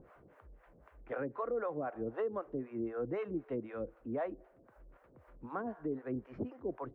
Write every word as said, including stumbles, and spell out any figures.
que recorro los barrios de Montevideo, del interior, y hay más del veinticinco por